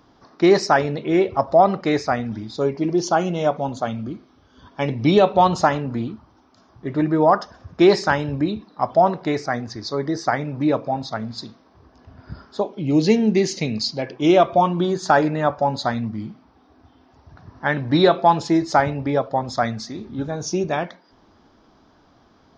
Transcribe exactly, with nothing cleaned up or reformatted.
k sin A upon k sin B. So it will be sin A upon sin B, and B upon sin B, it will be what? K sin B upon K sin C. So it is sin B upon sin C. So using these things, that A upon B is sin A upon sin B, and B upon C is sin B upon sin C, you can see that